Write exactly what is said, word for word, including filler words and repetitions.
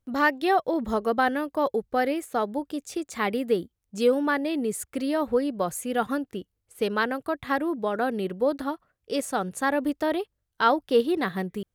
ଭାଗ୍ୟ ଓ ଭଗବାନଙ୍କ ଉପରେ ସବୁକିଛି ଛାଡ଼ିଦେଇ ଯେଉଁମାନେ ନିଷ୍କ୍ରିୟ ହୋଇ ବସିରହନ୍ତି, ସେମାନଙ୍କଠାରୁ ବଡ଼ ନିର୍ବୋଧ ଏ ସଂସାର ଭିତରେ ଆଉ କେହି ନାହାନ୍ତି ।